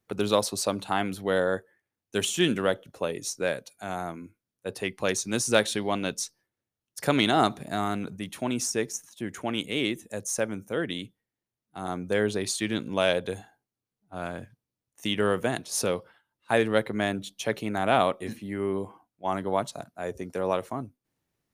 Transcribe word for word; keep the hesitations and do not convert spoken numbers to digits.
but there's also some times where there's student-directed plays that um, that take place. And this is actually one that's it's coming up on the twenty-sixth through twenty-eighth at seven thirty. Um, there's a student-led uh, theater event. So highly recommend checking that out if you want to go watch that. I think they're a lot of fun.